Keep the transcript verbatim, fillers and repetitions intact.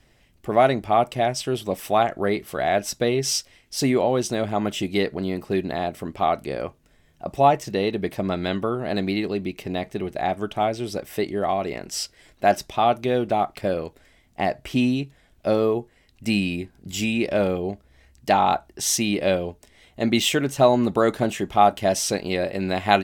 providing podcasters with a flat rate for ad space so you always know how much you get when you include an ad from Podgo. Apply today to become a member and immediately be connected with advertisers that fit your audience. That's podgo dot co at P O D G O dot C O. And be sure to tell them the Bro Country Podcast sent you in the How